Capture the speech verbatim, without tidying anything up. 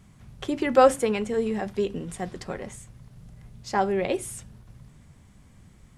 "Keep your boasting until you have beaten," said the Tortoise. "Shall we race?"